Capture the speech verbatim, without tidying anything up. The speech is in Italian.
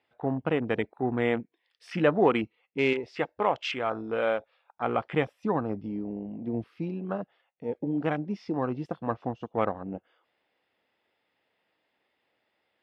comprendere come si lavori e si approcci al- alla creazione di un, di un film eh, un grandissimo regista come Alfonso Cuarón.